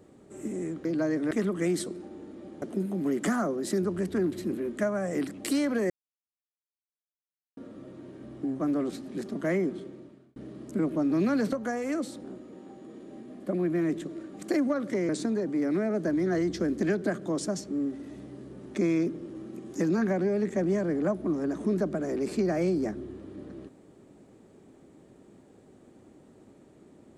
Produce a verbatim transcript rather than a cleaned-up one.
eh, la declaración, ¿qué es lo que hizo? Un comunicado diciendo que esto significaba el quiebre de... cuando los, les toca a ellos. Pero cuando no les toca a ellos, está muy bien hecho. Está igual que la declaración de Villanueva también ha dicho, entre otras cosas, que Hernán Garrido que había arreglado con los de la Junta para elegir a ella.